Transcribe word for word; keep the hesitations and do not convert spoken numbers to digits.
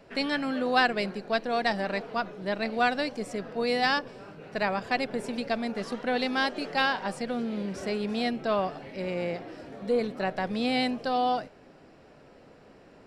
Tengan un lugar veinticuatro horas de resguardo y que se pueda trabajar específicamente su problemática, hacer un seguimiento eh, del tratamiento.